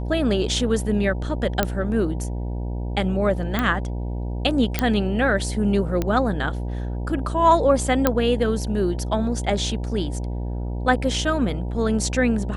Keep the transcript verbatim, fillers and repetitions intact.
Plainly, she was the mere puppet of her moods. And more than that, any cunning nurse who knew her well enough could call or send away those moods almost as she pleased, like a showman pulling strings behind